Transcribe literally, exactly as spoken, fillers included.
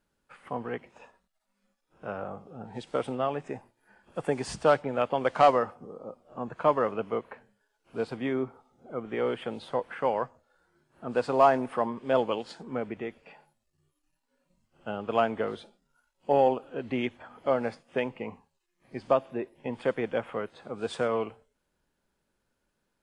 von Wright, uh, his personality. I think it's striking that on the cover, uh, on the cover of the book, there's a view of the ocean so shore, and there's a line from Melville's Moby Dick, and the line goes, "All deep, earnest thinking is but the intrepid effort of the soul